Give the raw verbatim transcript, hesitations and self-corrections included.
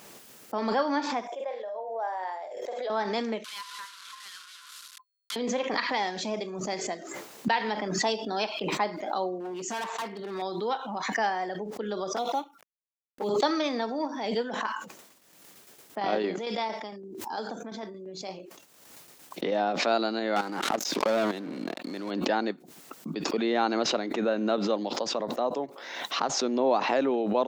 فهُم جابوا مشهد كده اللي هو الطفل اللي هو النمر بتاع بالنسبة لي كان أحلى مشاهد المسلسل، بعد ما كان خايف إنه يحكي لحد أو يصارح حد بالموضوع، هو حكى لأبوه بكل بساطة واتطمن إن أبوه هيجيب له حقه، أيوه. فزي ده كان ألطف مشهد من المشاهد. يا فعلا ايوه، انا حاسس كده من من وانت يعني بتقولي يعني مثلا كده النبذه المختصره بتاعته، حاسس ان هو حلو برضه